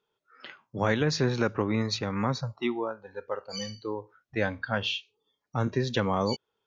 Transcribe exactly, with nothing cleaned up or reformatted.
Huaylas es la provincia más antigua del departamento de Áncash, antes llamado Huila.